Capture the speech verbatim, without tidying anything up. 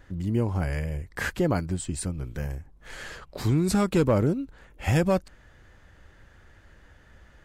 미명하에 크게 만들 수 있었는데 군사 개발은 해봤